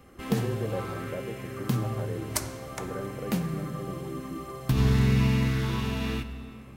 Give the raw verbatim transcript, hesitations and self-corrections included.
De la Hermandad de Jesús Nazareno, de gran tradición en el municipio.